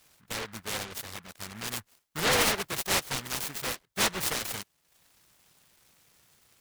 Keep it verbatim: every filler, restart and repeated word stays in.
that would be great. I wish I had that kind of money. You really want to get the full time, that's because